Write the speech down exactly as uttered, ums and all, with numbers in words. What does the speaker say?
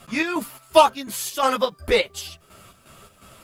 You fucking son of a bitch!